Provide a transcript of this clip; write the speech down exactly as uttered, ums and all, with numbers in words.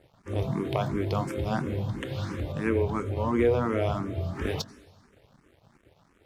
I've moved on from that. Yeah, we'll work more together. Um, yeah.